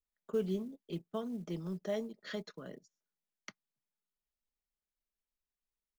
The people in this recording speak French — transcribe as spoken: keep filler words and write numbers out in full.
Collines et pentes des montagnes crétoises.